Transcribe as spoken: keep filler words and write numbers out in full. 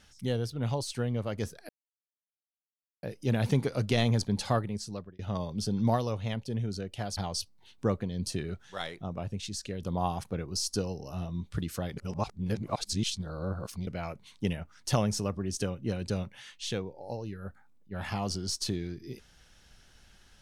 Yeah, there's been a whole string of, I guess, you know, I think a gang has been targeting celebrity homes, and Marlo Hampton, who's a cast house broken into, right? Um, I think she scared them off, but it was still um, pretty frightening about, you know, telling celebrities don't, you know, don't show all your your houses to